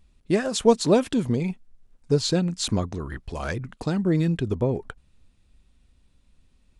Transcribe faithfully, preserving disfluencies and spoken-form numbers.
"Yes, what's left of me," the sennit smuggler replied, clambering into the boat.